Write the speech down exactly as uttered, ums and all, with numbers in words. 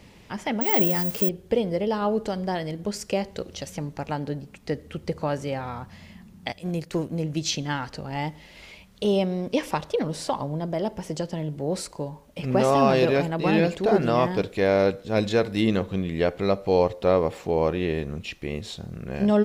Ah, sai, magari anche prendere l'auto, andare nel boschetto, cioè stiamo parlando di tutte, tutte cose a- eh, nel tuo, nel vicinato, eh, e, e a farti, non lo so, una bella passeggiata nel bosco. E questa è No, una, in, be- è rea- una in buona realtà no, abitudine, eh. perché ha, ha il giardino, quindi gli apre la porta, va fuori e non ci pensa. Non è- Non